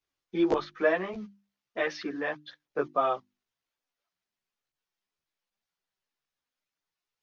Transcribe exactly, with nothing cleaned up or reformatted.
he was planning as he left the bar.